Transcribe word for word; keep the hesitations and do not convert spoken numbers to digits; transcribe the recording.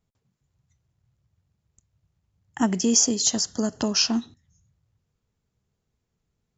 а где сейчас платоша